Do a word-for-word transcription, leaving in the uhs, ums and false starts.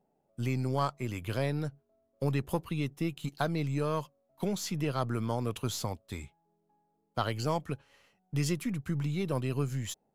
les noix et les graines ont des propriétés qui améliorent considérablement notre santé. Par exemple, des études publiées dans des revues